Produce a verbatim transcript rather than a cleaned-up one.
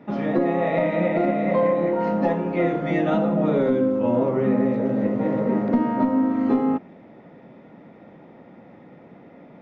Then give me another word for it.